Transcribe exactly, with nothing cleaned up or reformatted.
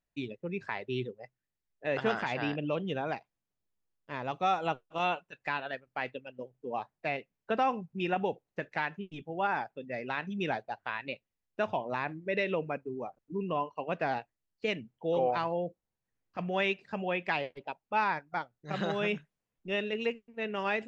ปีช่วงที่ขายดีถูกไหมเออช่วงขายดีมันล้นอยู่แล้วแหละอ่าแล้วก็เราก็จัดการอะไรมันไปจนมันลงตัวแต่ก็ต้องมีระบบจัดการที่ดีเพราะว่าส่วนใหญ่ร้านที่มีหลายสาขาเนี่ยเจ้าของร้านไม่ได้ลงมาดูอ่ะรุ่นน้องเขาก็จะเช่นโกงเอาขโมยขโมยไก่กลับบ้านบ้างขโมยเงินเล็กๆน้อย